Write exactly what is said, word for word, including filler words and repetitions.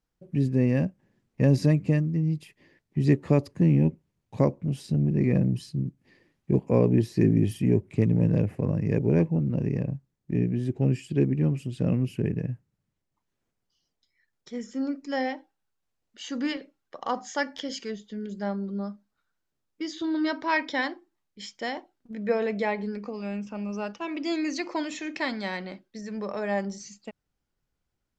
bizde ya. Yani sen kendin hiç bize katkın yok. Kalkmışsın bir de gelmişsin. Yok A bir seviyesi, yok kelimeler falan. Ya bırak onları ya. Bir- Bizi konuşturabiliyor musun sen, onu söyle. Kesinlikle. Şu bir atsak keşke üstümüzden bunu. Bir sunum yaparken işte bir böyle gerginlik oluyor insanda zaten. Bir de İngilizce konuşurken yani bizim bu öğrenci sistemi.